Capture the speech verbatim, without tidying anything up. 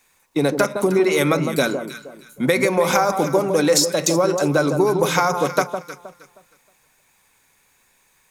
ina takkodiri e maggal mbege mo haa ko gonɗo lestatiwal ngal goo bo haa ko tak